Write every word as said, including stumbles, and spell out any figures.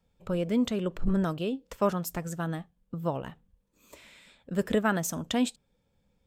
pojedynczej lub mnogiej, tworząc tak zwane wole. Wykrywane są części